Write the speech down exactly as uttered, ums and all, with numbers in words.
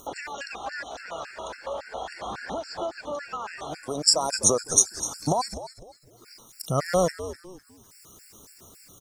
Ringside versus Mark. Oh.